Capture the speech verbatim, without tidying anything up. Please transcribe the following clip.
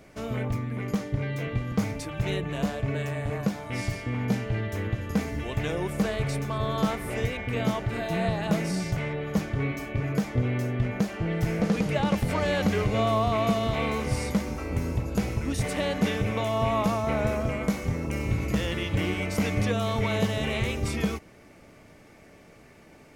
To midnight mass. Well, no thanks, Ma, I think I'll pass. We got a friend of ours who's tending bar, and he needs the dough and it ain't too